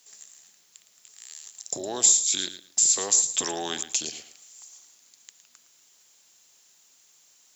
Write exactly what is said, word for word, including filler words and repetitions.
кости со стройки.